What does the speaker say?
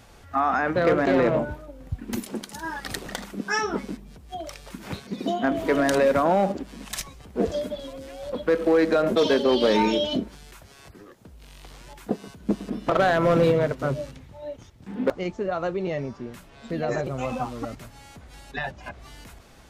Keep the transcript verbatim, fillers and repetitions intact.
हाँ एम के मैं ले रहा हूँ, एम के मैं ले रहा हूँ। फिर कोई गन तो दे दो भाई। पता है एमो नहीं है मेरे पास, एक से ज्यादा भी नहीं आनी चाहिए, इससे ज्यादा कम हो जाता।